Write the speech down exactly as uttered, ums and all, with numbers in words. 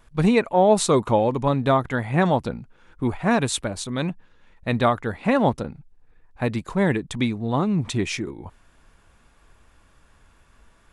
But he had also called upon Doctor Hamilton, who had a specimen, and Doctor Hamilton had declared it to be lung tissue.